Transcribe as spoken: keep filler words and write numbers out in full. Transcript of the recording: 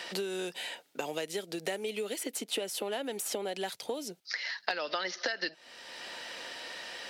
de, bah, on va dire, de, d'améliorer cette situation-là, même si on a de l'arthrose ? Alors, dans les stades